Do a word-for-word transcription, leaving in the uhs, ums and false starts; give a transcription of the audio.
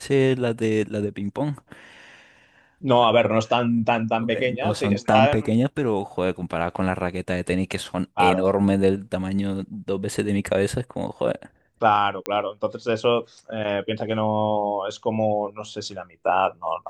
Sí, las de, las de ping pong. No, a ver, no están tan, tan Hombre, no pequeñas y son tan están... pequeñas, pero joder, comparada con las raquetas de tenis que son Claro, enormes del tamaño dos veces de mi cabeza, es como, joder. claro, claro. Entonces eso, eh, piensa que no es como, no sé si la mitad, no,